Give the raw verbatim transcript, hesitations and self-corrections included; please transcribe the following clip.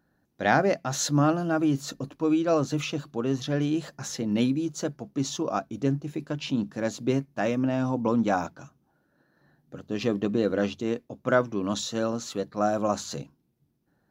Právě Assmann navíc odpovídal ze všech podezřelých asi nejvíce popisu a identifikační kresbě tajemného blonďáka, protože v době vraždy opravdu nosil světlé vlasy.